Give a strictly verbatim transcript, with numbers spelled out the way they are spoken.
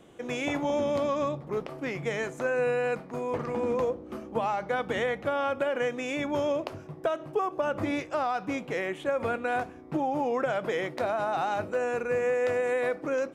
ನೀವು ಪೃಥ್ವಿಗೆ ಸದ್ಗುರು ವಾಗಬೇಕಾದರೆ ನೀವು ತತ್ವಪತಿ ಆದಿಕೇಶವನ ಕೂಡಬೇಕಾದರೆ